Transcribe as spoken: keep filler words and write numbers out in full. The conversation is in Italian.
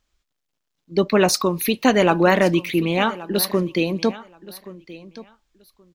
Dopo la sconfitta della guerra di Crimea, lo scontento